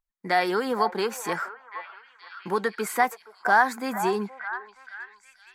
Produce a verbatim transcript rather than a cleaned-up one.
Даю его при всех. Буду писать каждый день.